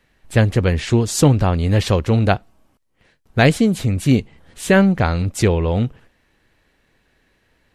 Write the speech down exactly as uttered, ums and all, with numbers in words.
将这本书送到您的手中的。来信请寄香港九龙